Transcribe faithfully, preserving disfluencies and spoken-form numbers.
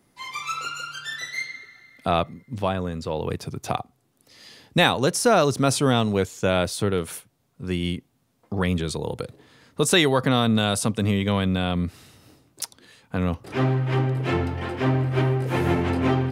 uh, violins all the way to the top. Now, let's, uh, let's mess around with uh, sort of the ranges a little bit. Let's say you're working on uh, something here. You're going, um, I don't know.